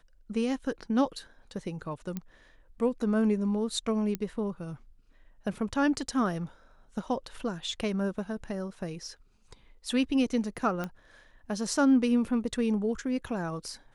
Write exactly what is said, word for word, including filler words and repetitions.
The effort not to think of them brought them only the more strongly before her, and from time to time the hot flash came over her pale face, sweeping it into colour as a sunbeam from between watery clouds